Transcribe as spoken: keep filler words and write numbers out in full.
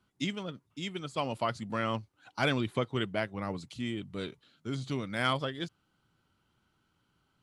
even even the song with Foxy Brown, I didn't really fuck with it back when I was a kid, but listen to it now, it's like it's